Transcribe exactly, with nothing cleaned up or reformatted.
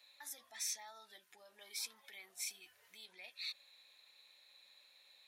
Además del pasado del pueblo es imprescindible